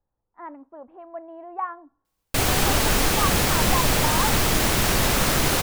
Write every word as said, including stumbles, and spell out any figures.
อ่านหนังสือพิมพ์วันนี้หรือยัง